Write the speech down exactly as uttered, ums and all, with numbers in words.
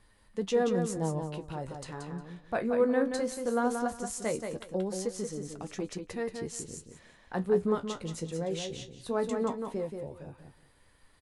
The Germans now occupy the town, but you will notice the last letter states that all citizens are treated courteously and with much consideration, so I do not fear for her.